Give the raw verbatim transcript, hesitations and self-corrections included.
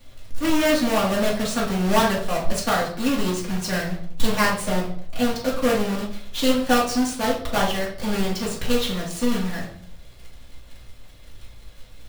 Three years more will make her something wonderful as far as beauty is concerned, he had said, and accordingly she had felt some slight pleasure in the anticipation of seeing her.